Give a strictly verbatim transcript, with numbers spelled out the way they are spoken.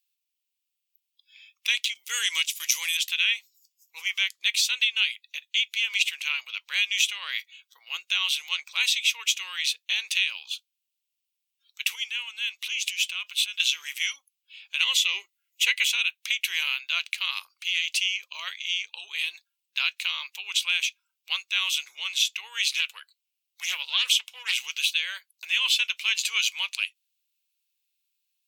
Thank you very much for joining us today. We'll be back next Sunday night at eight p.m. Eastern Time with a brand new story from one thousand one Classic Short Stories and Tales. Between now and then, please do stop and send us a review. And also, check us out at patreon dot com, P A T R E O N dot com forward slash one thousand one Stories Network. We have a lot of supporters with us there, and they all send a pledge to us monthly.